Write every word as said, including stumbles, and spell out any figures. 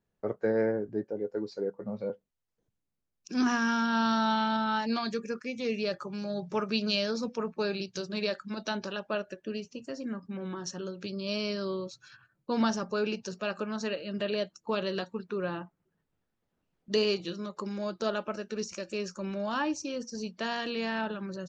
parte de, de Italia te gustaría conocer? Ah, no, yo creo que yo iría como por viñedos o por pueblitos, no iría como tanto a la parte turística, sino como más a los viñedos o más a pueblitos para conocer en realidad cuál es la cultura de ellos, no como toda la parte turística que es como, ay, sí, esto es Italia, hablamos